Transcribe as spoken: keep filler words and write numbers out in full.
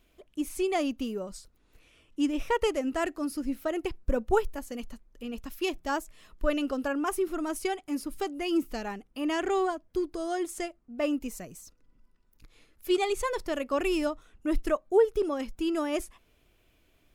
y sin aditivos. Y déjate tentar con sus diferentes propuestas en estas, en estas fiestas. Pueden encontrar más información en su feed de Instagram, en arroba tutodolce veintiséis. Finalizando este recorrido, nuestro último destino es